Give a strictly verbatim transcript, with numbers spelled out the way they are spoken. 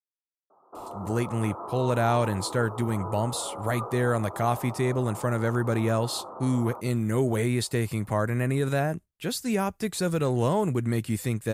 blatantly pull it out and start doing bumps right there on the coffee table in front of everybody else, who in no way is taking part in any of that. Just the optics of it alone would make you think that